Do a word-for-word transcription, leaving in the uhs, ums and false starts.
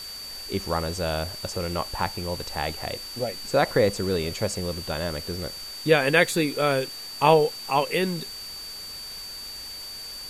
if runners are, are sort of not packing all the tag hate. Right. So that creates a really interesting little dynamic, doesn't it? Yeah, and actually, uh, I'll I'll end